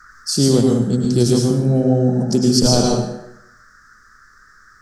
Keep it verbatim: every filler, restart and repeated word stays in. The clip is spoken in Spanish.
Sí, bueno, empiezo como a utilizar